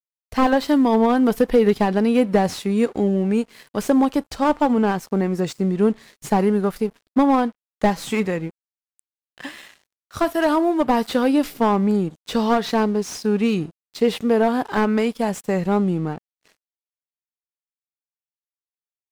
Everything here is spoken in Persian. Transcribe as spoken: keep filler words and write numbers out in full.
تلاش مامان واسه پیدا کردن یه دستشویی عمومی واسه ما که تا پامونو از خونه میذاشتیم بیرون، سریع میگفتیم مامان دستشویی داریم. خاطره همون با بچه های فامیل، چهارشنبه سوری، چشم به راه عمه‌ای که از تهران میومد.